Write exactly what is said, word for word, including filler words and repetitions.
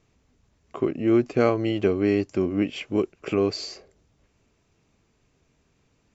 could you tell me the way to Ridgewood Close